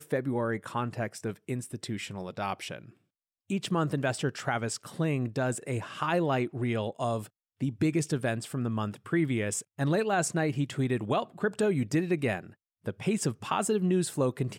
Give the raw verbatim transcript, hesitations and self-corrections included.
February context of institutional adoption. Each month, investor Travis Kling does a highlight reel of the biggest events from the month previous, and late last night he tweeted, "Well, crypto, you did it again. The pace of positive news flow continues